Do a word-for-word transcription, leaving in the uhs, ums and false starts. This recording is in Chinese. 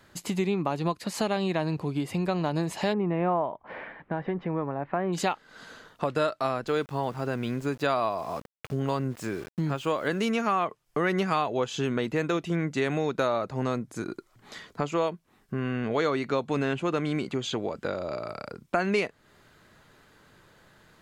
엔시티 드림 마지막 첫사랑이라는 곡이 생각나는 사연이네요. 那先请为我们来翻译一下。好的，呃，这位朋友他的名字叫童伦子，他说：“人弟你好，瑞你好，我是每天都听节目的童伦子。”他说：“嗯，我有一个不能说的秘密，就是我的单恋。”